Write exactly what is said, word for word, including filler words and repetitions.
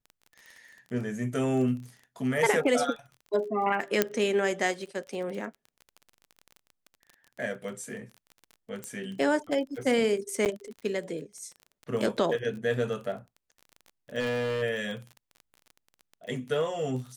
Beleza, então comece Será a que eles dar. podem botar eu tendo a idade que eu tenho já? É, pode ser. Pode ser ele. Eu aceito Assim, ser, ser filha deles. Eu pronto, topo. deve, deve adotar. É, então,